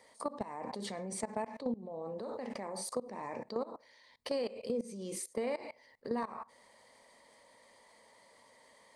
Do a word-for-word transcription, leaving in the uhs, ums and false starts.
scoperto, cioè mi si è aperto un mondo perché ho scoperto che esiste la